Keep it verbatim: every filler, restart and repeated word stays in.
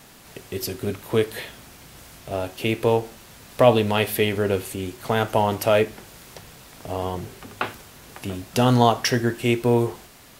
It's a good quick uh, capo. Probably my favorite of the clamp-on type. Um, the Dunlop trigger capo